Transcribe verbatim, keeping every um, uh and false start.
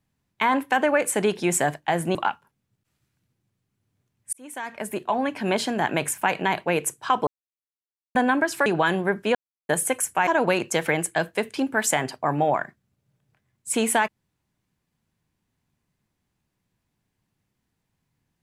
and featherweight Sadiq Yusuff as new up. C S A C is the only commission that makes fight night weights public. The numbers for one reveal the six fight had a weight difference of fifteen percent or more. C S A C